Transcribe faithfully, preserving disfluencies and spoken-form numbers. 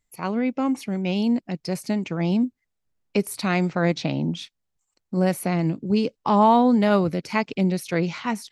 salary bumps remain a distant dream, it's time for a change. Listen, we all know the tech industry has